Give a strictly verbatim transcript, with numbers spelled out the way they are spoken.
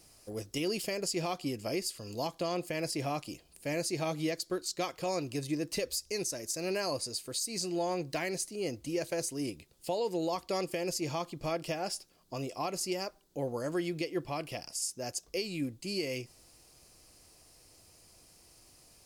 with daily fantasy hockey advice from Locked On Fantasy Hockey. Fantasy hockey expert Scott Cullen gives you the tips, insights, and analysis for season-long Dynasty and D F S League. Follow the Locked On Fantasy Hockey podcast on the Odyssey app or wherever you get your podcasts. That's A U D A